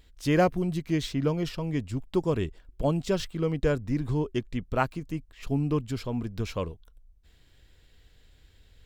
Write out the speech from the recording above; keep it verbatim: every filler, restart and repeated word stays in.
চেরাপুঞ্জিকে শিলংয়ের সঙ্গে যুক্ত করে পঞ্চাশ কিলোমিটার দীর্ঘ একটি প্রাকৃতিক সৌন্দর্য সমৃদ্ধ সড়ক।